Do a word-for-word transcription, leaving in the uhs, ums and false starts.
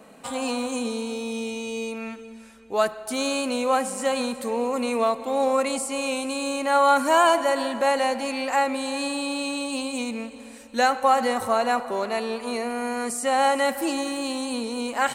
والتين والزيتون وطور سينين وهذا البلد الأمين لقد خلقنا الإنسان في أحسن